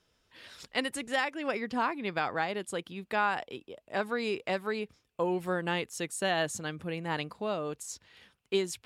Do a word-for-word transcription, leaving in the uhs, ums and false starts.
And it's exactly what you're talking about, right? It's like you've got every every overnight success, and I'm putting that in quotes, is